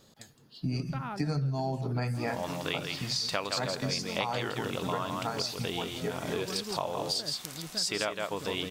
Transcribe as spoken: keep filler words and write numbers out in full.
He didn't know the main yet, on the telescope being accurately aligned with the uh, Earth's poles, set up for the